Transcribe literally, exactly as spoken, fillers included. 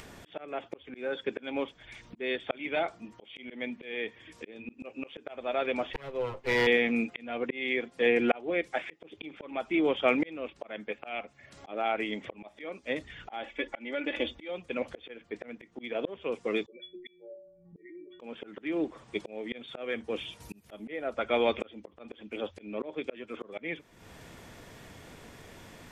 Las posibilidades que tenemos de salida, posiblemente eh, no, no se tardará demasiado en, en abrir eh, la web, a efectos informativos al menos, para empezar a dar información. ¿eh? A, a nivel de gestión tenemos que ser especialmente cuidadosos, porque con este tipo de virus, como es el R I U, que como bien saben, pues también ha atacado a otras importantes empresas tecnológicas y otros organismos,